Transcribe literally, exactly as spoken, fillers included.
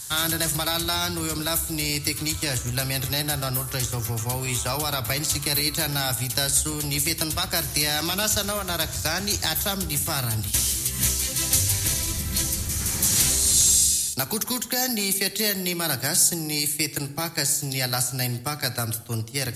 Andrina Malala no eo amin'ny lafiny teknika Jules Miandrinay nanonotra izao vaovao izao arabaintsika rehetra na vita soa ny fetin'ny bakary dia manasa anao anaraka izany hatramin'ny farany. Nakotrokotroka ny fiatrehan'ny Malagasy ny fetin'ny paka sy ny alasinain'ny paka tamin'ny fotoan'ity